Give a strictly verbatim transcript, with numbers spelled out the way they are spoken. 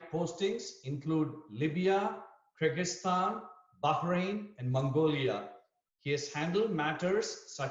postings include Libya, Kyrgyzstan, Bahrain, and Mongolia. He has handled matters such